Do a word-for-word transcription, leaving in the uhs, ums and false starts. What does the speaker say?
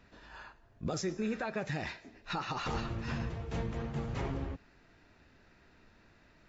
बस इतनी ही ताकत है। हा हा हा।